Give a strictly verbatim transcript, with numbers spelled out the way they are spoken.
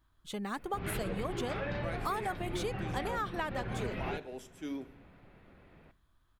રચનાત્મક સંયોજન અનપેક્ષિત અને આહ્લાદક છે.